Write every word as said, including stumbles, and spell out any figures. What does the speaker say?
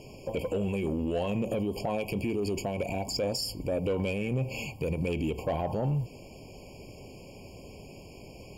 If only one of your client computers are trying to access that domain, then it may be a problem.